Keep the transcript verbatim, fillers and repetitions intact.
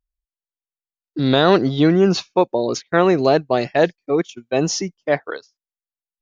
Mount Union's football is currently led by head coach Vince Kehres.